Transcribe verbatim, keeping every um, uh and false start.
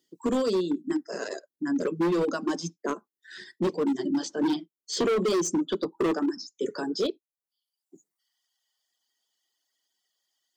黒い、なんか、なんだろう、模様が混じった猫になりましたね。白ベースのちょっと黒が混じってる感じ。